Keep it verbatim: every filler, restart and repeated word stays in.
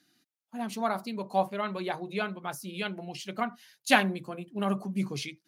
حالا شما رفتین با کافران، با یهودیان، با مسیحیان، با مشرکان جنگ میکنید، اونا رو کوب میکشید.